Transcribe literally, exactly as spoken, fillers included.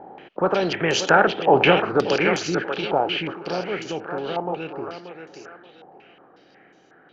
Quatre anys més tard, als Jocs de París disputà sis proves del programa de tir.